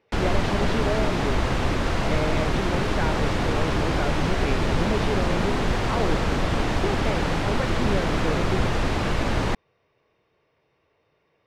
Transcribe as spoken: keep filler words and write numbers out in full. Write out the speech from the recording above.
E elas vão girando é, de montadas, pelas montadas do meio, uma girando a outra. E eu tenho uma criança,